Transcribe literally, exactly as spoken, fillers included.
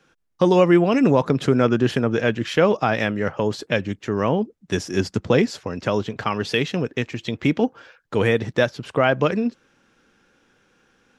Hello, everyone, and welcome to another edition of the Edric Show. I am your host, Edric Jerome. This is the place for intelligent conversation with interesting people. Go ahead and hit that subscribe button.